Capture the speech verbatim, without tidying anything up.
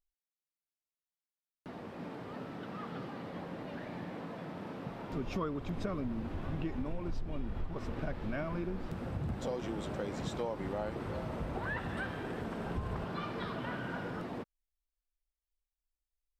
So Troy, what you telling me? You getting all this money because of pack annihilators? I told you it was a crazy story, right?